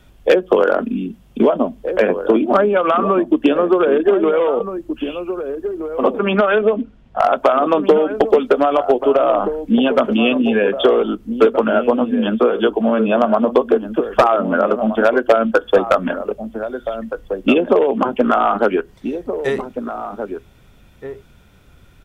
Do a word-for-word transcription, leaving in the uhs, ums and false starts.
Eso, ¿verdad? Y, y bueno, eso, eh, estuvimos ahí hablando, bueno, discutiendo, eh, sobre ello, y luego, hablando, discutiendo sobre ello, y luego, cuando terminó eso, aclarando todo un poco el tema de la postura mía también, y de hecho el de poner a conocimiento de ellos cómo venía la mano, porque ellos saben, ¿verdad? Los concejales saben perfectamente, los concejales saben perfectamente. Y eso más que nada, Javier. Y eso eh, más que nada, Javier. Eh,